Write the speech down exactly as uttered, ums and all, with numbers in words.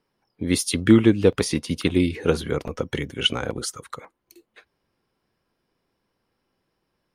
В вестибюле для посетителей развернута передвижная выставка.